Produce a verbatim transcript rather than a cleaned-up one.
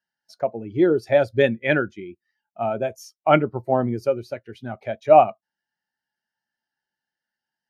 couple of years has been energy. Uh, that's underperforming as other sectors now catch up.